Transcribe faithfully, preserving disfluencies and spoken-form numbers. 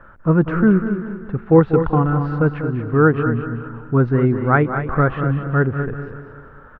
Of a truth, to force upon us such reversion was a right Prussian artifice.